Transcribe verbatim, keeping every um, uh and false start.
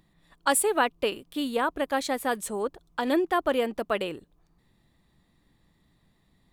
असे वाटते की या प्रकाशाचा झोत अनंतापर्यंत पडेल.